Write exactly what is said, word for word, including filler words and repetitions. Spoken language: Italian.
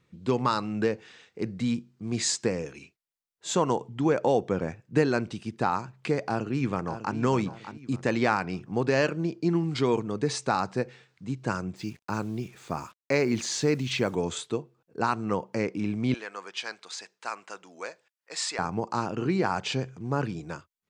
domande e di misteri. Sono due opere dell'antichità che arrivano a noi italiani moderni in un giorno d'estate di tanti anni fa. È il sedici agosto, l'anno è il millenovecentosettantadue e siamo a Riace Marina.